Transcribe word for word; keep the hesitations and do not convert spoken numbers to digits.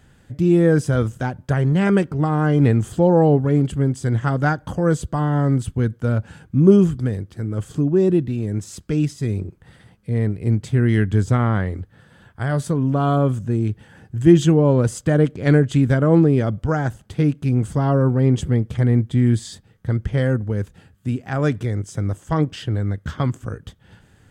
Ideas of that dynamic line and floral arrangements and how that corresponds with the movement and the fluidity and spacing in interior design. I also love the visual aesthetic energy that only a breathtaking flower arrangement can induce, compared with the elegance and the function and the comfort.